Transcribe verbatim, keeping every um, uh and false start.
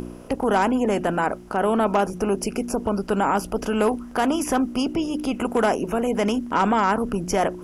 రానియలేదన్నారు. Corona బాధితులు చికిత్స పొందుతున్న ఆసుపత్రుల్లో కనీసం పీపీఈ కిట్లు కూడా ఇవ్వలేదని ఆమె ఆరోపించారు.